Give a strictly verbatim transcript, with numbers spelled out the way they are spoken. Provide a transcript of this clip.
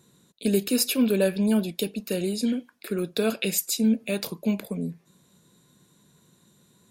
Il est question de l'avenir du capitalisme, que l'auteur estime être compromis.